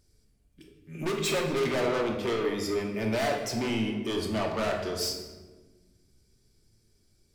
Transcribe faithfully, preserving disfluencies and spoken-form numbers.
Nick Chetney got eleven carries, and, and that to me is malpractice.